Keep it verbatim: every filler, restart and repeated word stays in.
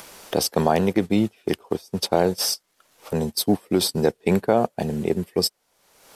Das Gemeindegebiet wird größtenteils von den Zuflüssen der Pinka, einem Nebenfluss.